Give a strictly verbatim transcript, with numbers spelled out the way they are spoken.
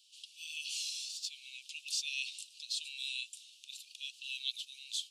Some of them drops there, got some uh, black and purple Air Max ones.